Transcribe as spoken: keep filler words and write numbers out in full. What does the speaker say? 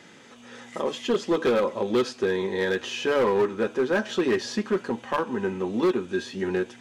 I was just looking at a listing and it showed that there's actually a secret compartment in the lid of this unit